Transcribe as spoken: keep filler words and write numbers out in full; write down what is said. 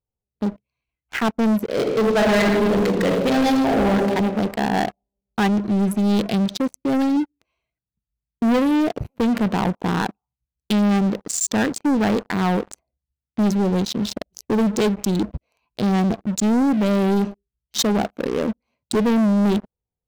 happens is whether it be like a good feeling or kind of like a uneasy, anxious feeling. Really think about that and start to write out these relationships. Really dig deep and do they show up for you? Do they make